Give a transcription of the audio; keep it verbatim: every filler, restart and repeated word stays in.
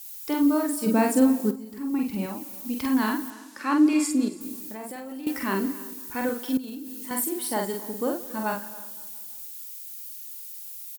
September जिबाजौ गुजिथाम मायथाइयाव, बिथाङा खानदेशनि राजावली खान फारूकीनि सासे फिसाजोखौबो हाबा